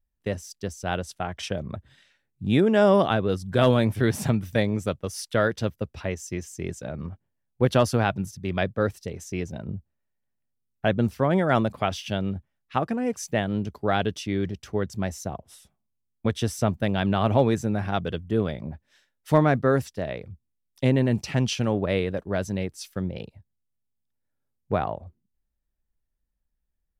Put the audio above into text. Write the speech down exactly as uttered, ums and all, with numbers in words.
this dissatisfaction. You know, I was going through some things at the start of the Pisces season, which also happens to be my birthday season. I've been throwing around the question, how can I extend gratitude towards myself? Which is something I'm not always in the habit of doing. For my birthday, in an intentional way that resonates for me. Well,